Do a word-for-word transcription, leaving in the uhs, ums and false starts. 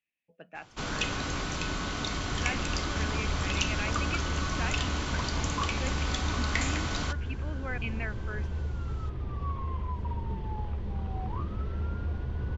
but that's fine. That's really exciting, and I think it's such good for people who are in their first